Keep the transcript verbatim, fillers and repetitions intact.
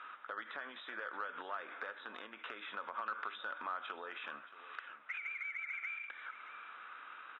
Every time you see that red light, that's an indication of one hundred percent modulation.